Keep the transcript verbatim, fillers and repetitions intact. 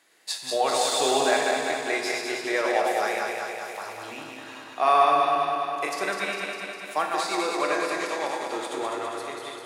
more so that you can play single player offline finally. Um, it's gonna be fun to see what, what else they come up with those two hundred games.